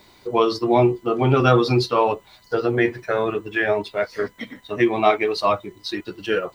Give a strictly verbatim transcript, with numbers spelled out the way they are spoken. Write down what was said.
was the one the window that was installed doesn't meet the code of the jail inspector, so he will not give us occupancy to the jail.